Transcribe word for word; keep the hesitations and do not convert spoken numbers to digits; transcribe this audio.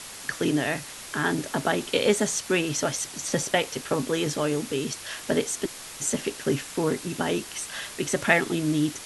cleaner and a bike. It is a spray, so I suspect it probably is oil based, but it's specifically for e-bikes because apparently you need